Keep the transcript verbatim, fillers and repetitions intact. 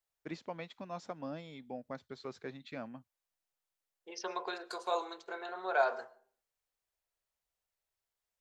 principalmente com nossa mãe e, bom, com as pessoas que a gente ama. Isso é uma coisa que eu falo muito pra minha namorada.